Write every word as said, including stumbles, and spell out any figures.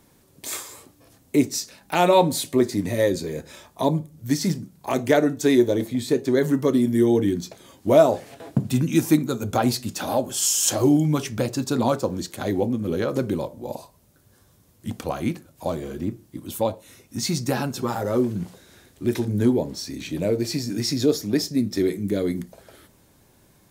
It's, and I'm splitting hairs here. I'm, this is, I guarantee you that if you said to everybody in the audience, well, didn't you think that the bass guitar was so much better tonight on this K one than the Leo? They'd be like, what? He played, I heard him, it was fine. This is down to our own little nuances, you know. This is, this is us listening to it and going,